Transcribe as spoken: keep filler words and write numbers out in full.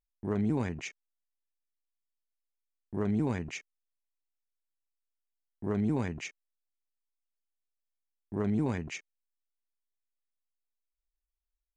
Remuage. Remuage. Remuage. Remuage.